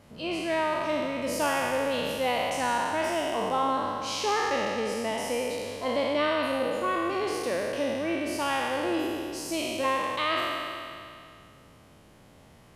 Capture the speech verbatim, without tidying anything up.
Israel can be the side of relief that uh, President Obama sharpened his message, and that now even the Prime Minister can breathe a sigh of relief, sit back